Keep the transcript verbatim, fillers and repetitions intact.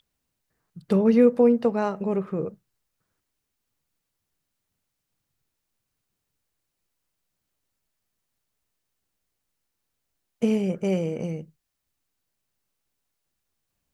どういうポイントがゴルフ？ええ、ええ、ええ。